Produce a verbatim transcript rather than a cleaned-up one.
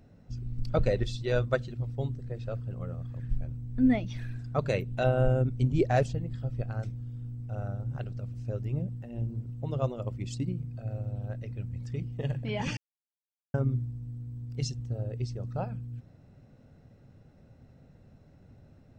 Oké, okay, dus je, wat je ervan vond, daar kan je zelf geen oordeel over vellen? Nee. Oké, okay, um, in die uitzending gaf je aan, uh, hadden we het over veel dingen. En onder andere over je studie, uh, econometrie. Ja. um, is, het, uh, is die al klaar?